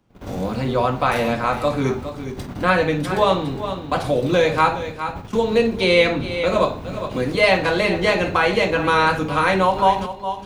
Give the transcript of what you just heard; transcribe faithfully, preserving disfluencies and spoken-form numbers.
อ๋อถ้าย้อนไปนะครับก็คือก็คือน่าจะเป็นช่วงปฐมเลยครับช่วงเล่นเกมแล้วก็แบบเหมือนแย่งกันเล่นแย่งกันไปแย่งกันมาสุดท้ายน้องน้อง